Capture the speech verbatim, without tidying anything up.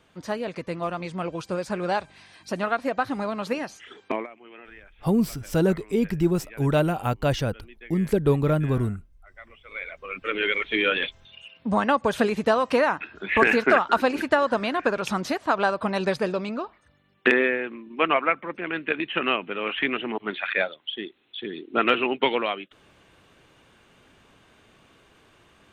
y al que tengo ahora mismo el gusto de saludar. Señor García Paje, muy buenos días. Hola, muy buenos días. हंस सलग एक दिवस उडाला आकाशात उंच डोंगरांवरून. A Carlos Herrera por el premio que recibió ayer. Bueno, pues felicitado queda. Por cierto, ¿ha felicitado también a Pedro Sánchez? ¿Ha hablado con él desde el domingo? Eh, bueno, hablar propiamente dicho no, pero sí nos hemos mensajeado, sí, sí. Bueno, es un poco lo habitual.